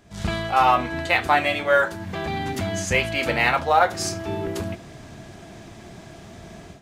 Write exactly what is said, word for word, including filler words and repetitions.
Um, can't find anywhere safety banana plugs.